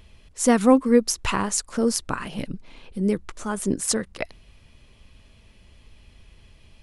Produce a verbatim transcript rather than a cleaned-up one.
Several groups passed close by him in their pleasant circuit.